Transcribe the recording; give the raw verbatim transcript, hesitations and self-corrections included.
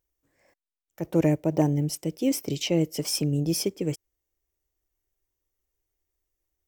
которая по данным статьи встречается в семидесяти восьми